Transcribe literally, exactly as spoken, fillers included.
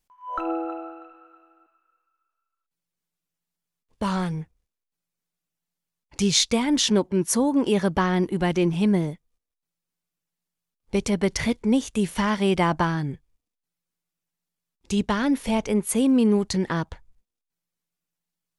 Bahn. Die Sternschnuppen zogen ihre Bahn über den Himmel. Bitte betritt nicht die Fahrräderbahn. Die Bahn fährt in zehn Minuten ab.